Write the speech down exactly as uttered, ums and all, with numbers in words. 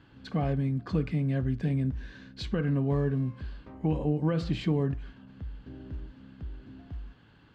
subscribing, clicking everything, and spreading the word. And rest assured,